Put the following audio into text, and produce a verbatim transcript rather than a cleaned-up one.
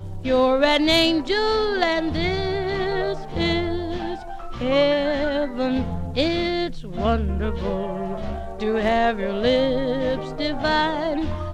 You're an angel and this is heaven. It's wonderful to have your lips divine.